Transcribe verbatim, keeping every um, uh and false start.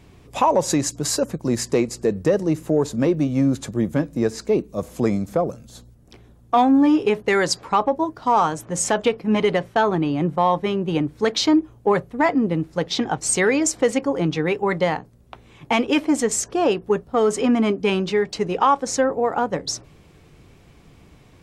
Policy specifically states that deadly force may be used to prevent the escape of fleeing felons. Only if there is probable cause the subject committed a felony involving the infliction or threatened infliction of serious physical injury or death, and if his escape would pose imminent danger to the officer or others.